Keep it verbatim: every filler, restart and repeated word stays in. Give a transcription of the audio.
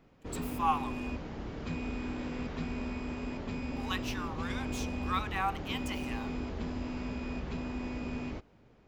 to follow. Let your roots grow down into Him